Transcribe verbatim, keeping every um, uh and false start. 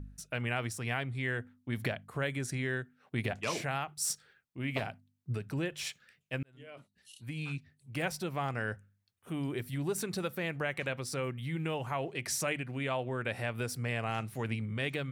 I mean, obviously I'm here. We've got Craig is here. We got Yo. Chops. We got the Glitch. And then yeah. the guest of honor, who, if you listen to the Fan Bracket episode, you know how excited we all were to have this man on for the Mega